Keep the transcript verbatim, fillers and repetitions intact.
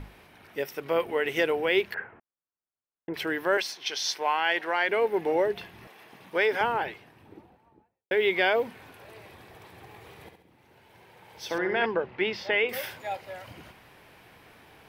If the boat were to hit a wake, into reverse, just slide right overboard, wave high. There you go. So remember, be safe.